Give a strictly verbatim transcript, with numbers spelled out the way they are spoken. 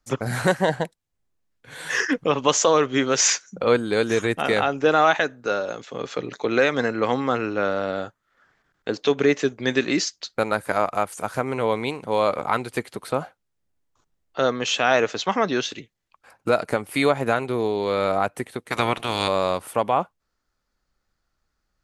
بصور بيه بس. قول لي قول لي الريت كام؟ عندنا واحد آه، في في الكلية من اللي هم التوب ريتد ميدل ايست. استنى أك- أف- اخمن هو مين. هو عنده تيك توك صح؟ مش عارف اسمه، احمد يسري. لا كان في واحد عنده آه، على التيك توك كده برضه، آه، في رابعة.